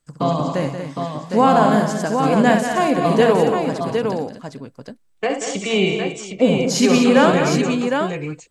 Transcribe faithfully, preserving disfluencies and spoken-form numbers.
그런 건데 어, 어, 우아라는 진짜 그 옛날 스타일을 그대로 가지고, 그대로 가지고 있거든. 집이, 집이, 어, 집이랑 집이랑